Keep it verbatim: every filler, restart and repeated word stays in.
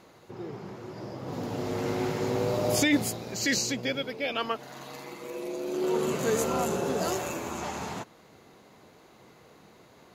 She, she, she did it again. I'm a...